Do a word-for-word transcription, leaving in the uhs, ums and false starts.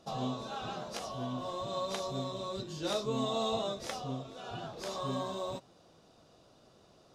جوان